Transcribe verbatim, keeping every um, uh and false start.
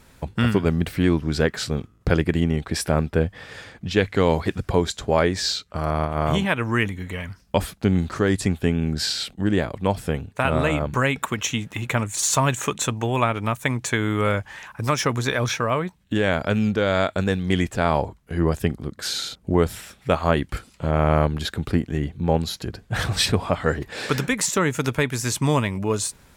I mm. thought their midfield was excellent. Pellegrini and Cristante. Dzeko hit the post twice. Um, he had a really good game. Often creating things really out of nothing. That um, late break, which he, he kind of side foots a ball out of nothing to, uh, I'm not sure, was it El Shaarawy? Yeah, and uh, and then Militao, who I think looks worth the hype, um, just completely monstered El Shaarawy. But the big story for the papers this morning was